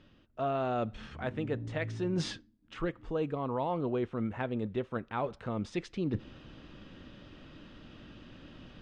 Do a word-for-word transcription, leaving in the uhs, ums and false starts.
Uh, I think a Texans trick play gone wrong away from having a different outcome. sixteen to